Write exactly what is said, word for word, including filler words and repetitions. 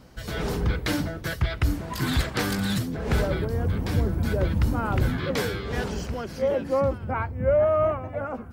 I just want to see that smile. I just want to see that.